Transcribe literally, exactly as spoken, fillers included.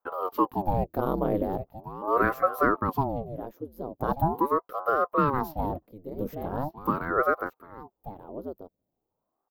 Tudo bem, calma, ele era que era tá tudo certo, dos caras.